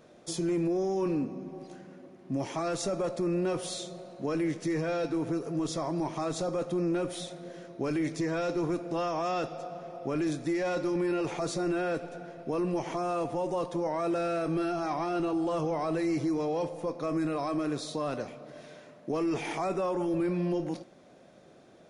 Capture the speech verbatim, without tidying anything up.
المسلمون محاسبة النفس والاجتهاد في محاسبة النفس والاجتهاد في الطاعات والازدياد من الحسنات والمحافظة على ما أعان الله عليه ووفق من العمل الصالح والحذر من مبطلات